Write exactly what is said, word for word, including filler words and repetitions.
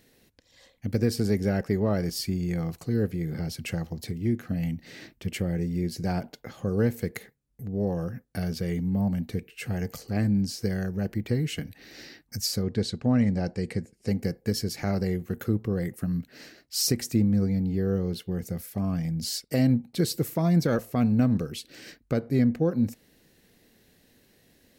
But this is exactly why the C E O of Clearview has to travel to Ukraine to try to use that horrific war as a moment to try to cleanse their reputation. It's so disappointing that they could think that this is how they recuperate from sixty million euros worth of fines. And just the fines are fun numbers. But the important